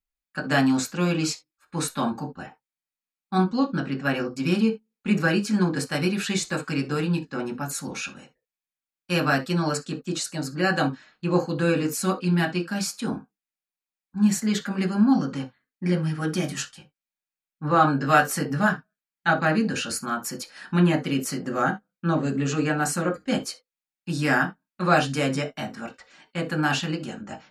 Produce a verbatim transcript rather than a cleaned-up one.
когда они устроились в пустом купе. Он плотно притворил двери, предварительно удостоверившись, что в коридоре никто не подслушивает. Эва окинула скептическим взглядом его худое лицо и мятый костюм. «Не слишком ли вы молоды для моего дядюшки?» «Вам двадцать два, а по виду шестнадцать. Мне тридцать два, но выгляжу я на сорок пять. Я ваш дядя Эдвард. Это наша легенда.